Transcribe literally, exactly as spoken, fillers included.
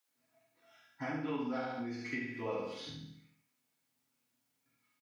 Handle that with kid gloves.